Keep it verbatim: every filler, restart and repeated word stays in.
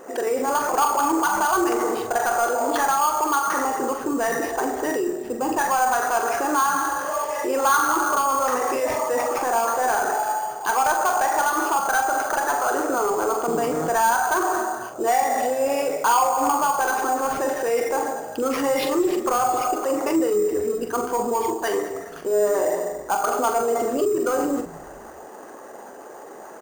três, ela propõe um parcelamento. Os precatórios em geral, automaticamente do Fundeb está inserido. Se bem que agora vai para o Senado e lá muito provavelmente esse texto será alterado. Agora essa P E C ela não só trata dos precatórios não, ela também trata, né, de algumas alterações a ser feitas nos regimes próprios que têm pendências. O Campo Formoso tem é, aproximadamente vinte e dois